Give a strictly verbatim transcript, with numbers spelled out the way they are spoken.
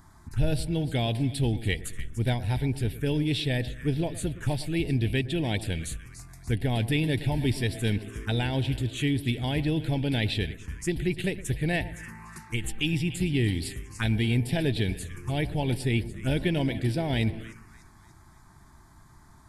Personal garden toolkit, without having to fill your shed with lots of costly individual items. The Gardena Combi system allows you to choose the ideal combination. Simply click to connect. It's easy to use, and the intelligent, high-quality, ergonomic design